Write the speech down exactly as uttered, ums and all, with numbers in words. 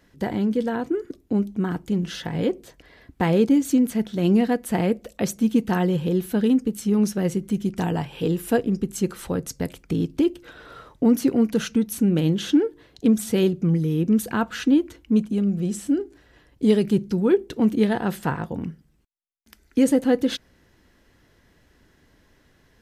eingeladen und Martin Scheidt. Beide sind seit längerer Zeit als digitale Helferin bzw. digitaler Helfer im Bezirk Volzberg tätig und sie unterstützen Menschen im selben Lebensabschnitt mit ihrem Wissen, ihrer Geduld und ihrer Erfahrung. Ihr seid heute